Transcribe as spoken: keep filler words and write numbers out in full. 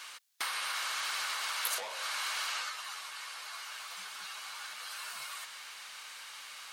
trois.